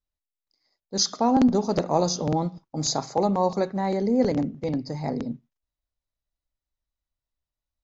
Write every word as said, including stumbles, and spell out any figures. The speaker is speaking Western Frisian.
De skoallen dogge der alles oan om safolle mooglik nije learlingen binnen te heljen.